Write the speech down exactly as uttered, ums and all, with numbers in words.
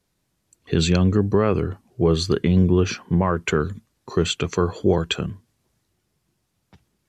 His younger brother was the English martyr Christopher Wharton.